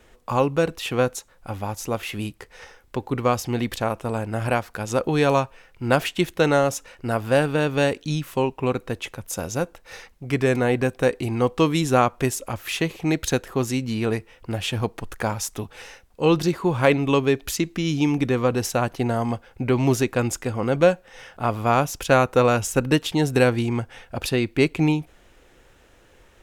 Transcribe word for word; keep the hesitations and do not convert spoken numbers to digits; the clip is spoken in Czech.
Albert Švec a Václav Švík. Pokud vás, milí přátelé, nahrávka zaujala, navštivte nás na w w w tečka i folklor tečka c z, kde najdete i notový zápis a všechny předchozí díly našeho podcastu. Oldřichu Heindlovi připíjím k devadesátinám do muzikantského nebe a vás, přátelé, srdečně zdravím a přeji pěkný